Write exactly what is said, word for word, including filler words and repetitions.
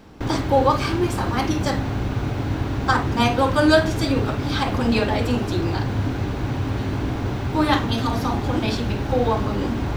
แต่กูก็แค่ไม่สามารถที่จะตัดแม็กแล้วก็เลือกที่จะอยู่กับพี่ไห่คนเดียวได้จริงๆอะกูอยากมีเขาสองคนในชีวิตกูอะมึง